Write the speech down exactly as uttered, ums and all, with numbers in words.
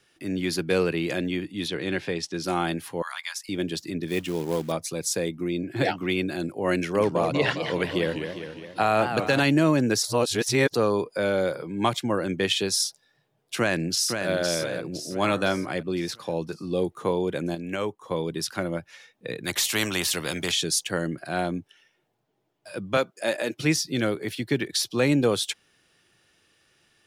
in usability and u- user interface design for, I guess, even just individual robots, let's say green yeah. green and orange robot yeah. over yeah. here. Yeah. Yeah. Yeah. Uh, but then I know in the so uh, much more ambitious trends. trends, uh, trends one trends. of them, I believe, is called low code, and then no code is kind of a, an extremely sort of ambitious term. Um, but, and please, you know, if you could explain those terms